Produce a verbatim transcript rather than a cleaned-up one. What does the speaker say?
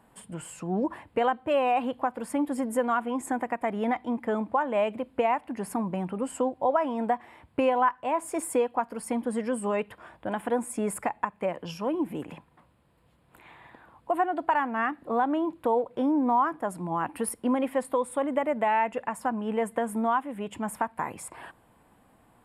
do Sul, pela P R quatrocentos e dezenove em Santa Catarina, em Campo Alegre, perto de São Bento do Sul, ou ainda pela S C quatrocentos e dezoito, Dona Francisca, até Joinville. O governo do Paraná lamentou em nota as mortes e manifestou solidariedade às famílias das nove vítimas fatais.